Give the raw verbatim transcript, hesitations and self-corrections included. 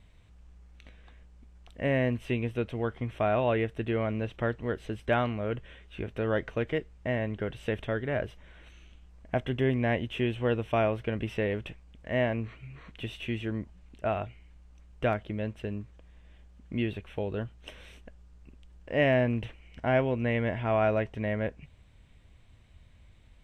And seeing as though it's a working file, all you have to do on this part where it says download, so you have to right click it and go to save target as. After doing that, you choose where the file is going to be saved and just choose your uh, documents and music folder. And I will name it how I like to name it.